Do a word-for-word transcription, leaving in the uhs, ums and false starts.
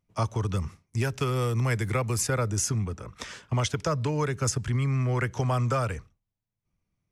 acordăm. Iată, numai degrabă seara de sâmbătă. Am așteptat două ore ca să primim o recomandare.